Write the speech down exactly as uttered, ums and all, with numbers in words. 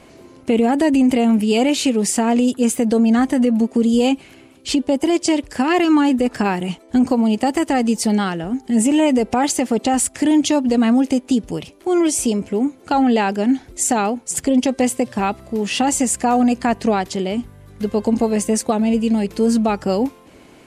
Perioada dintre Înviere și Rusalii este dominată de bucurie și petreceri care mai de care. În comunitatea tradițională, în zilele de Paști se făcea scrânciop de mai multe tipuri. Unul simplu, ca un leagăn, sau scrânciop peste cap cu șase scaune ca troacele, după cum povestesc oamenii din Oituz, Bacău,